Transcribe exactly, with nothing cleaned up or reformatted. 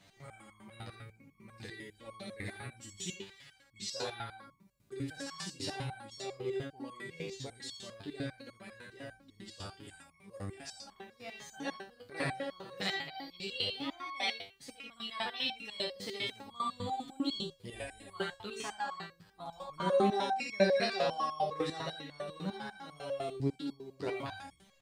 menjadi keluarga dengan suci, bisa berinvestasi di sana, bisa melihat pulau ini sebagai sesuatu yang ke depan nanti akan menjadi sesuatu yang luar biasa. Biasa. Ya, keren. Jadi ya dari segi penginapannya juga sudah cukup mumpuni ya, ya. buat wisatawan. Oh, nanti kira-kira kalau berwisata di Natuna uh, butuh berapa?